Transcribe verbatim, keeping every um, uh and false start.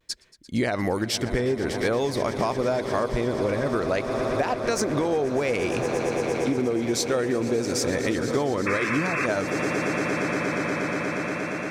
you have a mortgage to pay, there's bills on top of that, car payment, whatever. Like, that doesn't go away, even though you just started your own business and, and you're going, right? You have to have